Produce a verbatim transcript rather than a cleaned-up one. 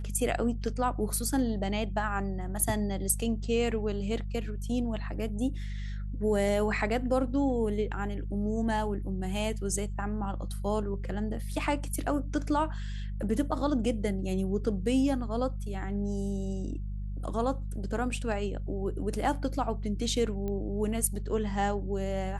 كتيرة قوي بتطلع، وخصوصا للبنات بقى، عن مثلا السكين كير والهير كير روتين والحاجات دي، و- وحاجات برضو ل- عن الأمومة والأمهات وازاي تتعامل مع الأطفال والكلام ده. في حاجات كتير قوي بتطلع بتبقى غلط جدا يعني، وطبيا غلط يعني، غلط بطريقة مش طبيعية، و- وتلاقيها بتطلع وبتنتشر و... وناس بتقولها،